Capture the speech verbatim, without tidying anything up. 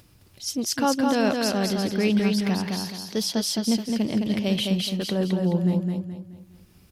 Since carbon dioxide is a greenhouse gas, this has significant implications for global warming.